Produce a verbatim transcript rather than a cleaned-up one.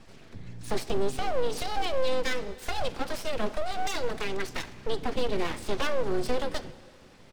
そしてにせんにじゅうねん入団、ついに今年ろくねんめを迎えました。ミッドフィールダー背番号じゅうろく。